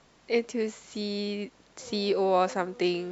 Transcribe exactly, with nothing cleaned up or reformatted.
N T U C C E O or something